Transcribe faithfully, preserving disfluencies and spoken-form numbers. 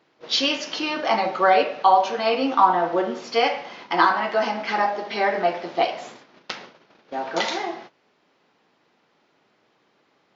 cheese cube and a grape alternating on a wooden stick, and I'm going to go ahead and cut up the pear to make the face. Y'all go ahead.